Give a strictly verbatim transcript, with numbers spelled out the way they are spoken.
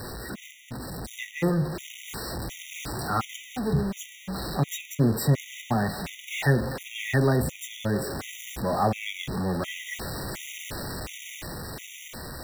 My head, headlights, well, I was more